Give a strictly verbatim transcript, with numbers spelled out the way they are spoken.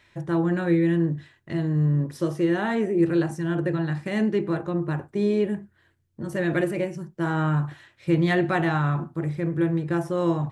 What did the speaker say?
Está bueno vivir en, en sociedad y, y relacionarte con la gente y poder compartir. No sé, me parece que eso está genial para, por ejemplo, en mi caso.